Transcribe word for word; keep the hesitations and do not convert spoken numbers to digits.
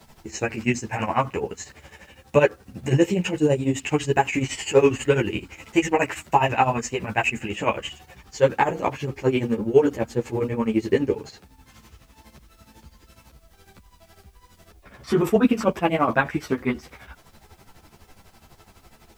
so I could use the panel outdoors. But the lithium charger that I use charges the battery so slowly. It takes about like five hours to get my battery fully charged. So I've added the option of plugging in the wall adapter for when we want to use it indoors. So before we can start planning out our battery circuits,